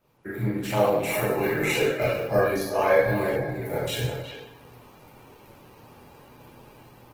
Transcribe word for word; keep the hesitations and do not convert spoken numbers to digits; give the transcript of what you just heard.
There can be challenge for leadership at the party's biennial convention.